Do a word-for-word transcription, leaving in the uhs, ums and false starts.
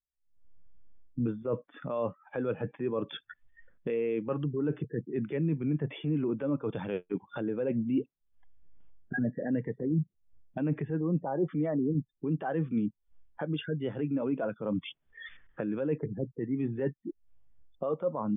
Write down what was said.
بالظبط، اه حلوه الحته دي برضه. إيه برضه بيقول لك انت اتجنب ان انت تهين اللي قدامك او تحرجه، خلي بالك دي. انا ك... انا كسيد، انا كسيد وانت عارفني يعني، وانت وانت عارفني، ما بحبش حد يحرجني او يجي على كرامتي. خلي بالك الحته دي بالذات. اه طبعا.